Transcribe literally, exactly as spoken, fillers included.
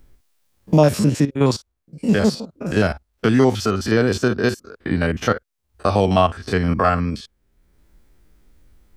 My facility, yours. Yes, yeah. But your facility, and it's, it's you know, the whole marketing and brand